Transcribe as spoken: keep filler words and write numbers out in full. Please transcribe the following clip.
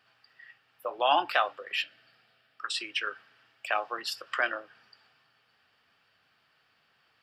The long calibration procedure calibrates the printer